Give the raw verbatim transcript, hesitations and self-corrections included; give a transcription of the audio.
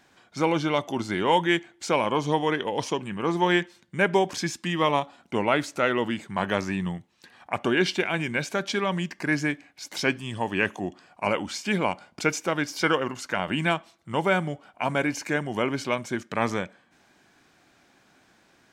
Založila kurzy jógy, psala rozhovory o osobním rozvoji nebo přispívala do lifestyleových magazínů. A to ještě ani nestačila mít krizi středního věku, ale už stihla představit středoevropská vína novému americkému velvyslanci v Praze.